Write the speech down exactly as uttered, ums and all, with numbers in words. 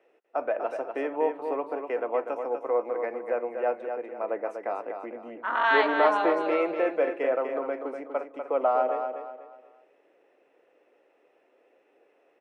Vabbè, la sapevo solo perché una volta stavo provando a organizzare un viaggio per il Madagascar, quindi ah, mi è rimasto in mente perché era un nome così particolare.